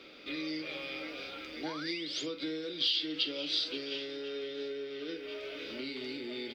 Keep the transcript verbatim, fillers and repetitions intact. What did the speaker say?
حریف دل شکسته